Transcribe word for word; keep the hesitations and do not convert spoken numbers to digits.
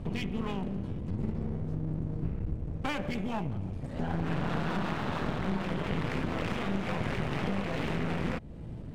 Título: Peppy Woman.